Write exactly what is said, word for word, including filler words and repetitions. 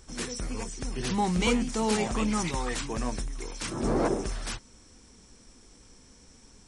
Momento económico.